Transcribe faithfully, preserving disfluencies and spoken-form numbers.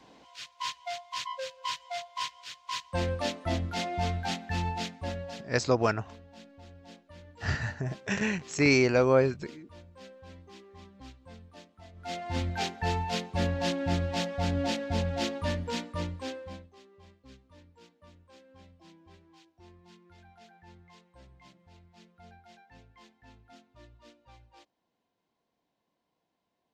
Es lo bueno. Sí, luego es...